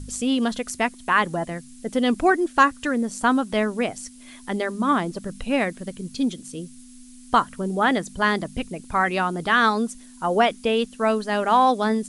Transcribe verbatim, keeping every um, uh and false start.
The sea must expect bad weather. It's an important factor in the sum of their risk, and their minds are prepared for the contingency. But when one has planned a picnic party on the Downs, a wet day throws out all one's